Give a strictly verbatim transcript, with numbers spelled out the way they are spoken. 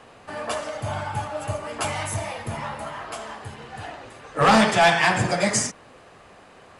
Right, and for the next